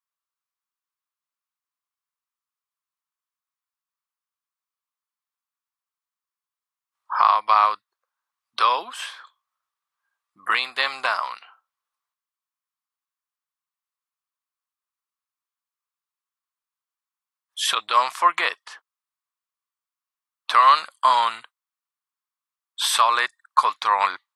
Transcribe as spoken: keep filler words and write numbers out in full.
How about those? Bring them down. So don't forget, turn on solid control